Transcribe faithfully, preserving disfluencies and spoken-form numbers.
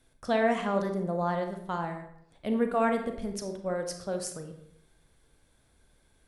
Clara held it in the light of the fire and regarded the penciled words closely.